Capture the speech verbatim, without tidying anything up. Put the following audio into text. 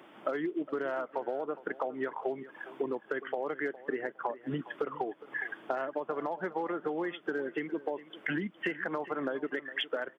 auch über, äh, von wo das der Camion kommt und ob der Gefahrengüter drin hat, nichts bekommen. Äh, was aber nach wie vor so ist, der Gimbelpass bleibt sicher noch für einen Augenblick gesperrt.